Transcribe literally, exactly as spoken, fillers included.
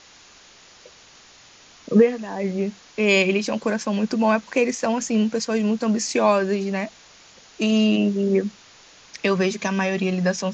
Verdade. É, eles têm um coração muito bom, é porque eles são, assim, pessoas muito ambiciosas, né? E eu vejo que a maioria ali da São